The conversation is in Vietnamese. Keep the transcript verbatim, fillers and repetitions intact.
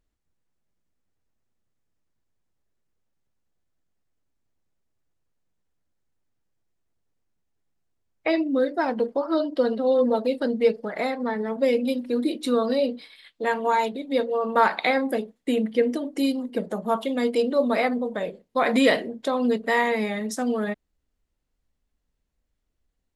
Em mới vào được có hơn tuần thôi mà cái phần việc của em mà nó về nghiên cứu thị trường ấy, là ngoài cái việc mà, mà em phải tìm kiếm thông tin kiểu tổng hợp trên máy tính đâu, mà em còn phải gọi điện cho người ta này, xong rồi